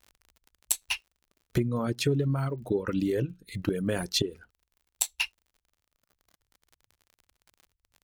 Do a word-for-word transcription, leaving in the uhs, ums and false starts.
Pingo acholi maro guro lyel i dwe me acel.